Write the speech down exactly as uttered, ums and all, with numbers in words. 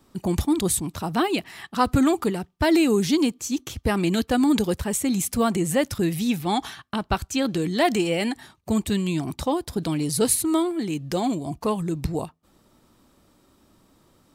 comprendre son travail, rappelons que la paléogénétique permet notamment de retracer l'histoire des êtres vivants à partir de l'A D N contenu entre autres dans les ossements, les dents ou encore le bois.